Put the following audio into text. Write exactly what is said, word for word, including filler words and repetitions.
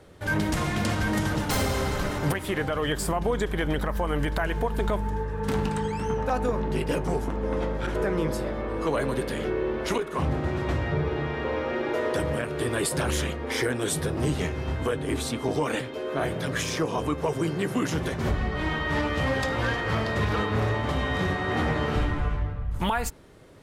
В эфире «Дороги к свободе». Перед мікрофоном Віталій Портников. Тату! Ти де був? Там німці. Ховаємо дітей. Швидко. Тепер ти найстарший. Щойно стемніє. Веди всіх у гори. Хай там що, а ви повинні вижити. Майстер